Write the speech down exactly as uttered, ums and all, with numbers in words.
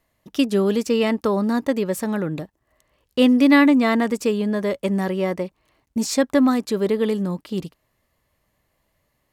ക്ക് ജോലി ചെയ്യാൻ തോന്നാത്ത ദിവസങ്ങളുണ്ട്. എന്തിനാണ് ഞാൻ അത് ചെയ്യുന്നത് എന്നറിയാതെ നിശ്ശബ്ദമായി ചുവരുകളിൽ നോക്കിയിരി